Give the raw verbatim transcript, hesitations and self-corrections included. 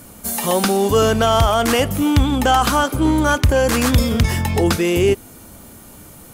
හමුවනා නෙත් දහක් අතරින් ඔබේ